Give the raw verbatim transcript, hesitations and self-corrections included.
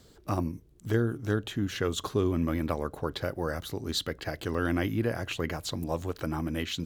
Um, their their two shows, Clue and Million Dollar Quartet, were absolutely spectacular, and Aida actually got some love with the nominations